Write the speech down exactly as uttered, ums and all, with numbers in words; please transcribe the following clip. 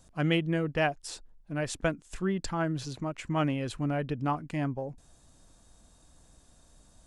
I made no debts, and I spent three times as much money as when I did not gamble.